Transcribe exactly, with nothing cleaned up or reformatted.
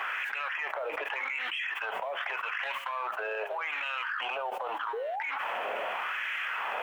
de la fiecare câte mingi de basket, de fotbal, de pâine, fileu pentru timp.